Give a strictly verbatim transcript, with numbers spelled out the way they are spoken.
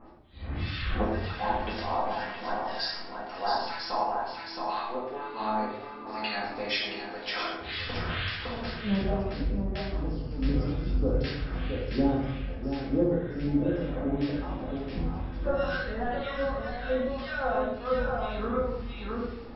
What the fuck is all like, like this, like plastic saw, plastic saw, flipper high with a caffeination return.